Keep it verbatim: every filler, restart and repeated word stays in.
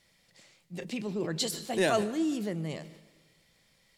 The people who are just, they yeah. believe in this.